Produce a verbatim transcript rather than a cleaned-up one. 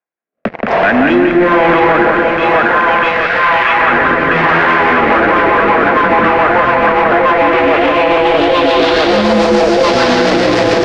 A new world order.